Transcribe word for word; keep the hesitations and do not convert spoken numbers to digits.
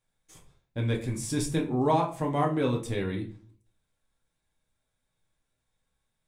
and the consistent rot from our military